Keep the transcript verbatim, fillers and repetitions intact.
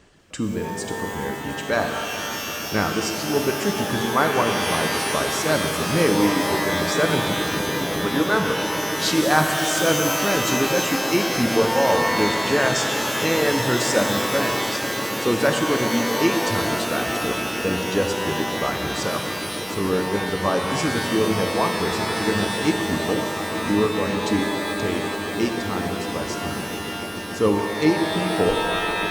two minutes to prepare each batch. Now, this is a little bit tricky because you might want to divide this by seven. So, hey, we, we're going to have seven people. But you remember, she asked seven friends, so there's actually eight people involved. There's Jess and her seven friends. So it's actually going to be eight times faster than if Jess did it by herself. So we're going to divide, this is if we only have one person. If we're going to have eight people, we are going to take eight times less time. So with eight people,